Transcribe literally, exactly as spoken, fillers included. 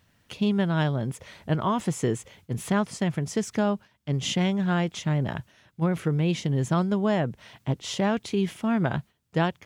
Cayman Islands, and offices in South San Francisco and Shanghai, China. More information is on the web at shao ti pharma dot com.